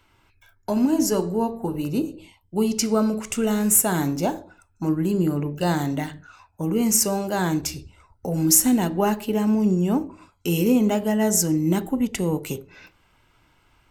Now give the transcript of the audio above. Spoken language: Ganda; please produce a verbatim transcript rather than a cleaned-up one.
Omwezi ogwokubiri guyitibwa Mukutulansanja mu lulimi Oluganda olw'ensonga nti omusana gwakiramu nnyo era endagala zonna ku bitooke